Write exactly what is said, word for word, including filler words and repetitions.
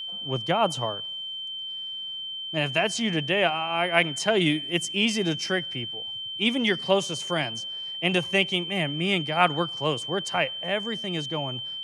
with God's heart. Man, if that's you today, I, I can tell you, it's easy to trick people, even your closest friends, into thinking, man, me and God, we're close, we're tight, everything is going